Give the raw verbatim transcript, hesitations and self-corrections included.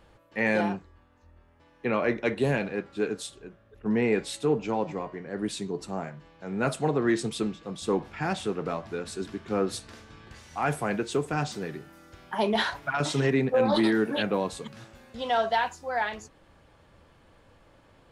And, yeah. you know, again, it, it's, it, for me, it's still jaw dropping every single time. And that's one of the reasons I'm, I'm so passionate about this, is because I find it so fascinating. I know. Fascinating and weird and awesome. You know, that's where I'm